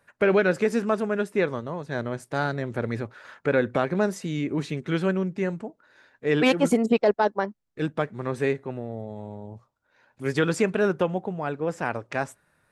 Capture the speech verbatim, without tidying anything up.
Pero bueno, es que ese es más o menos tierno, ¿no? O sea, no es tan enfermizo. Pero el Pac-Man sí, ush, incluso en un tiempo, el, Oye, ¿qué el, significa el Pac-Man? el Pac-Man, no sé, como... Pues yo lo siempre lo tomo como algo sarcástico.